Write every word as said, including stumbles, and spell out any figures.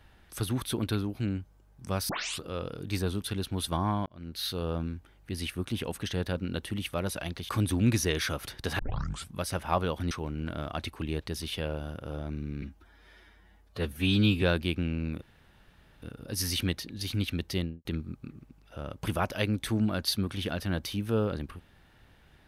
versucht zu untersuchen, was äh, dieser Sozialismus war und ähm, wie er sich wirklich aufgestellt hat. Und natürlich war das eigentlich Konsumgesellschaft. Das hat Václav Havel auch schon äh, artikuliert, der sich ja ähm, der weniger gegen, äh, also sich mit sich nicht mit den, dem äh, Privateigentum als mögliche Alternative, also dem